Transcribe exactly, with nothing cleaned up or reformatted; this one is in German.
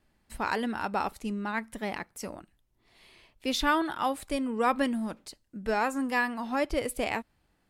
vor allem aber auf die Marktreaktion. Wir schauen auf den Robinhood-Börsengang. Heute ist der